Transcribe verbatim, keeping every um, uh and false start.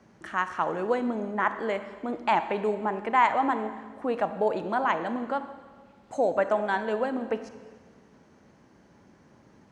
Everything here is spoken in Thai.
คาเขาเลยเว้ยมึงนัดเลยมึงแอบไปดูมันก็ได้ว่ามันคุยกับโบอีกเมื่อไหร่แล้วมึงก็โผล่ไปตรงนั้นเลยเว้ยมึงไป